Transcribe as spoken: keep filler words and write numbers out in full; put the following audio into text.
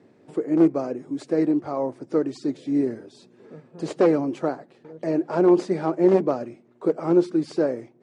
For anybody who stayed in power for thirty-six years mm-hmm. to stay on track. And I don't see how anybody could honestly say